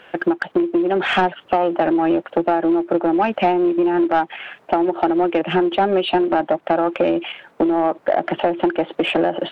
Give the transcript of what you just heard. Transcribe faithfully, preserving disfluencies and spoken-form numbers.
من قسمی میبینم هر سال در ماه اکتبر اونا پروگرام های تعیین میبینن و تمام خانم ها گرد هم جمع میشن و دکترها که اونا کسایی هستن که